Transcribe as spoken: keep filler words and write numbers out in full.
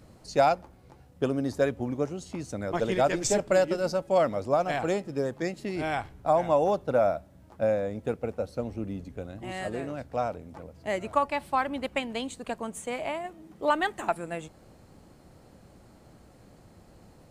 pelo Ministério Público da Justiça, né? O Mas delegado interpreta dessa forma, mas lá na é. frente, de repente, é. há uma é. outra é, interpretação jurídica, né? É, a lei não é clara em relação. É, de qualquer forma, independente do que acontecer, é lamentável, né, gente?